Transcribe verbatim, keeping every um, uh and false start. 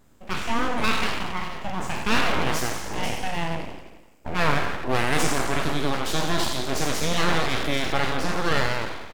Bueno, gracias por poner conmigo con nosotros. Entonces, sí, ahora, este, para comenzar con la